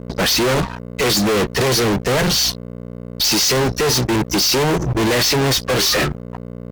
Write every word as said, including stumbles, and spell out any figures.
l'ocupació és de tres enters sis-cents vint-i-cinc mil·lèsimes per cent.